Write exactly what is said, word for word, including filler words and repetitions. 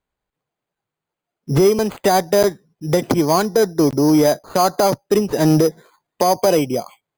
Gaiman stated that he wanted to do a sort of Prince and Pauper idea.